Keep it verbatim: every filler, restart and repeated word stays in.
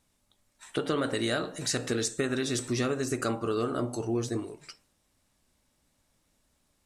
Tot el material, excepte les pedres, es pujava des de Camprodon amb corrues de muls.